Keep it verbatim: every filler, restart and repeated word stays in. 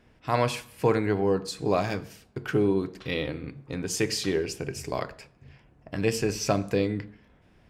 How much voting rewards will I have accrued in, in the six years that it's locked? And this is something